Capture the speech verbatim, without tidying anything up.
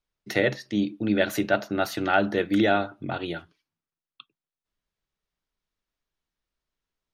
Die Universidad Nacional de Villa María.